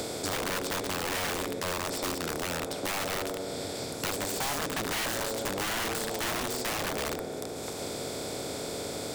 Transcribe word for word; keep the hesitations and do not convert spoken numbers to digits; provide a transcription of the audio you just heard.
not more taken away by the season of Lent. Rather, as the Father progresses towards Holy Saturday,